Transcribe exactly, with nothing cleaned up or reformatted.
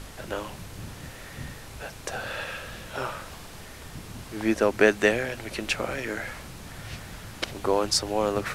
I know. But, uh, oh, maybe they'll bed there and we can try, or we'll go in some more and look for